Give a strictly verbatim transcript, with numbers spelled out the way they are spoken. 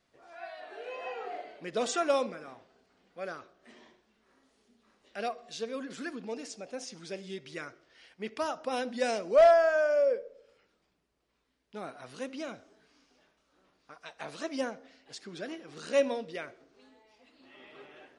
Mais d'un seul homme, alors. Voilà. Alors, j'avais, je voulais vous demander ce matin si vous alliez bien. Mais pas, pas un bien, ouais. Non, un vrai bien. Un, un vrai bien. Est-ce que vous allez vraiment bien?